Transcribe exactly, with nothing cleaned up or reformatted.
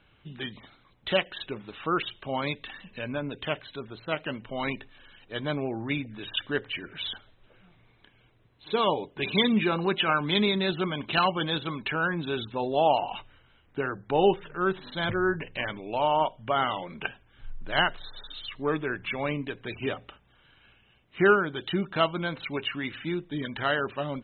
the text of the first point and then the text of the second point, and then we'll read the scriptures. So, the hinge on which Arminianism and Calvinism turns is the law. They're both earth-centered and law-bound. That's where they're joined at the hip. Here are the two covenants which refute the entire foundation